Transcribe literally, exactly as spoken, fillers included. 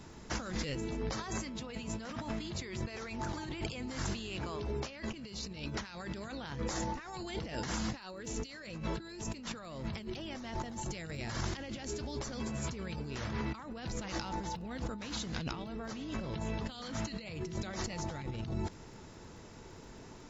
purchase. Plus, enjoy these notable features that are included in this vehicle: air conditioning, power door locks, power windows, power steering, cruise control, an A M F M stereo, an adjustable tilt steering wheel. Our website offers more information on all of our vehicles. Call us today to start test driving.